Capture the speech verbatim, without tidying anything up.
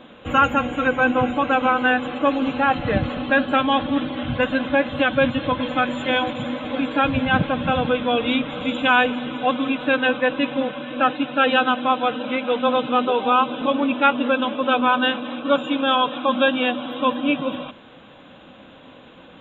Zasad, które będą podawane w komunikacie. Ten samochód, dezynfekcja będzie poruszać się ulicami miasta Stalowej Woli. Dzisiaj od ulicy Energetyków, Staszica Jana Pawła drugiego do Rozwadowa. Komunikaty będą podawane. Prosimy o schodzenie z chodników.